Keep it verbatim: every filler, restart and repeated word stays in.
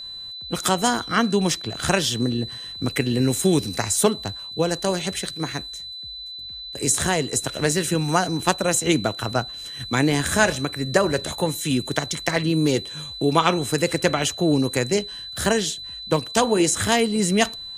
القضاء عنده مشكله، خرج من النفوذ نتاع السلطه ولا توا يحبش يخدم حد. رئيس خايل استق... مازال في فتره صعيبه القضاء، معناها خارج مكن الدوله تحكم فيك وتعطيك تعليمات ومعروف هذاك تبع شكون وكذا، خرج دونك توا رئيس خايل لازم يقتل